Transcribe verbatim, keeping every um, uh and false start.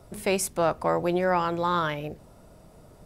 Facebook or when you're online,